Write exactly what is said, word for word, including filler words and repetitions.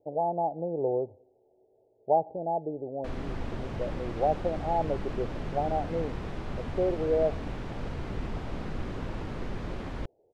So why not me, Lord? Why can't I be the one to meet that need? Why can't I make a difference? Why not me? Instead we ask,